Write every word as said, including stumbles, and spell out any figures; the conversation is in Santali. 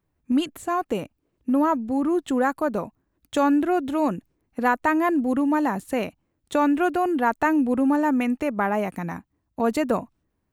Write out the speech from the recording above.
ᱢᱤᱫ ᱥᱟᱣᱛᱮ, ᱱᱚᱣᱟ ᱵᱩᱨᱩ ᱪᱩᱲᱟᱹ ᱠᱚᱫᱚ ᱪᱚᱱᱫᱨᱚᱫᱨᱳᱱ ᱨᱟᱛᱟᱝᱟᱱ ᱵᱩᱨᱩᱢᱟᱞᱟ ᱥᱮ ᱪᱚᱱᱫᱨᱚᱫᱨᱳᱱ ᱨᱟᱛᱟᱝ ᱵᱩᱨᱩᱢᱟᱞᱟ ᱢᱮᱱᱛᱮ ᱵᱟᱰᱟᱭ ᱟᱠᱟᱱᱟ, ᱚᱡᱮ ᱫᱚ